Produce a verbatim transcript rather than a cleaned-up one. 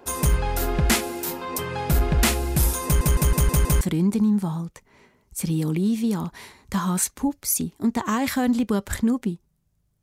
Freundin im Wald, die Olivia, der Hase Pupsi und der Eichhörnli-Bub Knubi.